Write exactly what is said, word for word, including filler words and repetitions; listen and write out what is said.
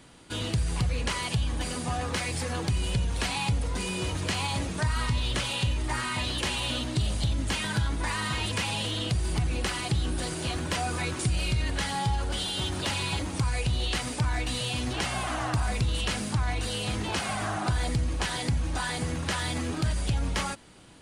Everybody's looking forward to the weekend, weekend, Friday, Friday, getting down on Friday. Everybody's looking forward to the weekend, partying, partying, partying, partying, fun, fun, fun, fun, looking for